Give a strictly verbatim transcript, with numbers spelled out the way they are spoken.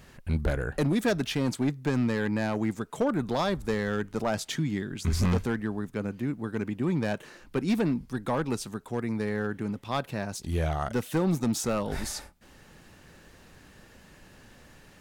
and better. And we've had the chance. We've been there now. We've recorded live there the last two years. This mm-hmm. is the third year we're going to do. We're going to be doing that. But even regardless of recording there, doing the podcast, yeah, the films themselves.